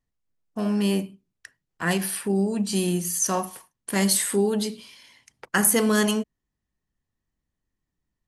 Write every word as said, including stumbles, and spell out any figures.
comer iFood, só fast food, a semana